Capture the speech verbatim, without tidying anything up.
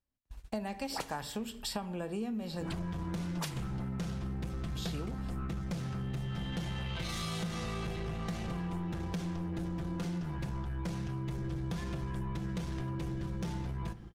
En aquests casos semblaria més adopció